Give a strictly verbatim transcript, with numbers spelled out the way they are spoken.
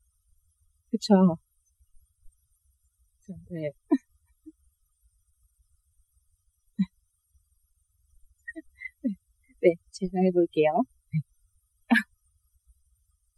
그쵸. 그쵸. 네. 네, 제가 해볼게요.